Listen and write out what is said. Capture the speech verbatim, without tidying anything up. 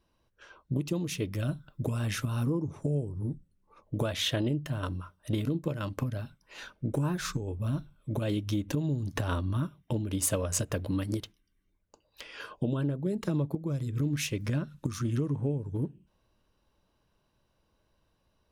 Gutyo omushega gwajwara oruhooru gwashishana entaama. Reero mpora mpora gwashooba gwayegaita omu ntaama omuriisa waase atagumanyire. Omwana gw'entaama ku gwareebire omushega gujwire oruhooru